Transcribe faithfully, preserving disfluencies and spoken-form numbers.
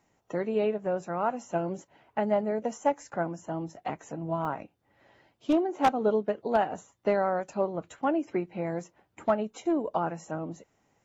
thirty-eight of those are autosomes, and then there are the sex chromosomes X and Y. Humans have a little bit less. There are a total of twenty-three pairs, twenty-two autosomes.